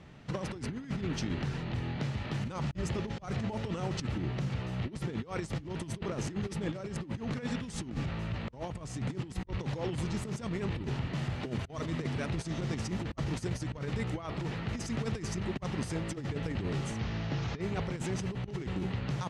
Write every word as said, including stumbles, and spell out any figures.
dois mil e vinte. Na pista do Parque Motonáutico. Os melhores pilotos do Brasil e os melhores do Rio Grande do Sul. Prova seguindo os protocolos do distanciamento. Conforme decreto cinquenta e cinco mil quatrocentos e quarenta e quatro e cinquenta e cinco mil quatrocentos e oitenta e dois. Tem a presença do público. A